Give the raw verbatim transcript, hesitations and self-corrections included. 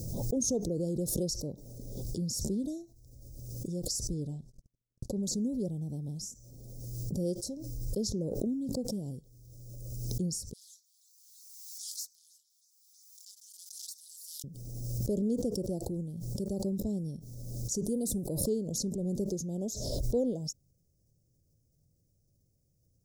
Un soplo de aire fresco. Inspira y expira, como si no hubiera nada más. De hecho, es lo único que hay. Inspira. Permite que te acune, que te acompañe. Si tienes un cojín o simplemente tus manos, ponlas